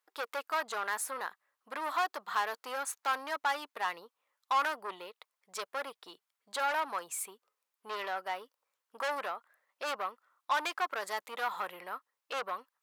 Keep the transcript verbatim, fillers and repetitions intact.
କେତେକ ଜଣାଶୁଣା ବୃହତ୍ ଭାରତୀୟ ସ୍ତନ୍ୟପାୟୀ ପ୍ରାଣୀ ଅଣଗୁଲେଟ୍ ଯେପରିକି ଜଳ ମଇଁଷି, ନୀଳଗାଈ, ଗୌର ଏବଂ ଅନେକ ପ୍ରଜାତିର ହରିଣ ଏବଂ